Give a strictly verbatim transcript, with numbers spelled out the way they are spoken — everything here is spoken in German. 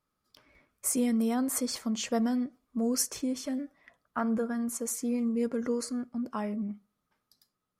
Sie ernähren sich von Schwämmen, Moostierchen, anderen sessilen Wirbellosen und Algen.